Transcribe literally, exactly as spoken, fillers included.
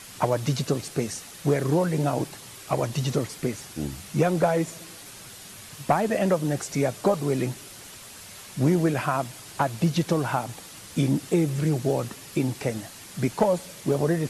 our digital space. We're rolling out our digital space. Mm. Young guys, by the end of next year, God willing, we will have a digital hub in every ward in Kenya, because we have already